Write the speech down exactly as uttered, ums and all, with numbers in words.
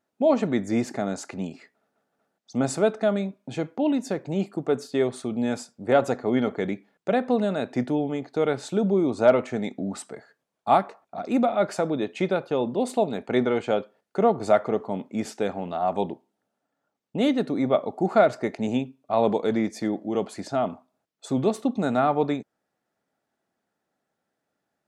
môže byť získané z kníh. Sme svedkami, že police kníhkupectiev sú dnes viac ako inokedy preplnené titulmi, ktoré sľubujú zaručený úspech. Ak a iba ak sa bude čitateľ doslovne pridržať krok za krokom istého návodu. Nejde tu iba o kuchárske knihy alebo edíciu Urob si sám. Sú dostupné návody